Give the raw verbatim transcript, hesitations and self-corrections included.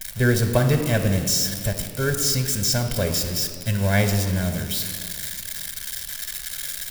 There is abundant evidence that the earth sinks in some places and rises in others.